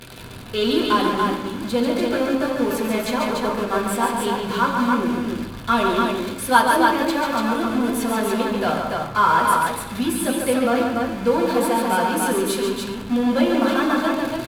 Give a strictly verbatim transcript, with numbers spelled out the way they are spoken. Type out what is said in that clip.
एलईआरटी जनतेपर्यंत पोहोचण्याच्या उपक्रमांचा एक भाग म्हणून आणि स्वातंत्र्याच्या अमृत महोत्सवानिमित्त आज वीस सप्टेंबर दोन हजार बावीस रोजी मुंबई महानगर